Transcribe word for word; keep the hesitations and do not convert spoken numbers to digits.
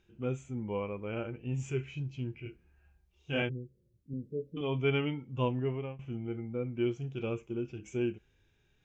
Bitmezsin bu arada yani Inception çünkü. Yani Inception o dönemin damga vuran filmlerinden diyorsun ki rastgele çekseydim.